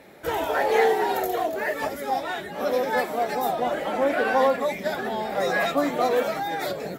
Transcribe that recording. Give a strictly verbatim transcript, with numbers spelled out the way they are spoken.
I'm waiting,